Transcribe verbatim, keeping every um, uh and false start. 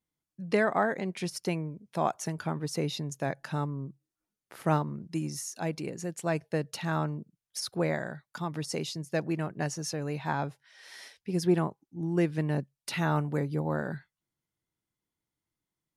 there are interesting thoughts and conversations that come from these ideas. It's like the town square conversations that we don't necessarily have because we don't live in a town where you're